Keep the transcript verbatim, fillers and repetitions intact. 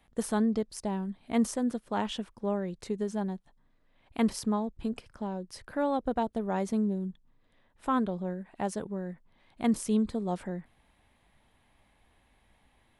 The sun dips down and sends a flash of glory to the zenith, and small pink clouds curl up about the rising moon, fondle her, as it were, and seem to love her.